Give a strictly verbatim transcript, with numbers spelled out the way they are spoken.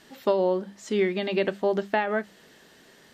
fold. So you're gonna get a fold of fabric